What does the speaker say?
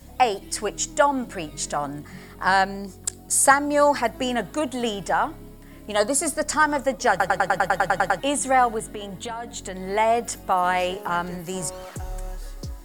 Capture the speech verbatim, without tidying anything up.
eight, which Dom preached on. Um, Samuel had been a good leader. You know, this is the time of the judge. Israel was being judged and led by um, these